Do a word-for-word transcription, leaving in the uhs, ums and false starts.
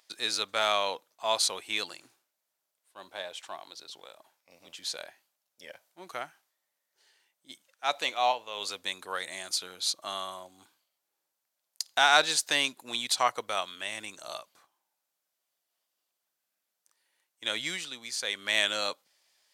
is about also healing from past traumas as well. Mm-hmm. Would you say? Yeah. Okay. I think all of those have been great answers. Um, I just think when you talk about manning up, you know, usually we say man up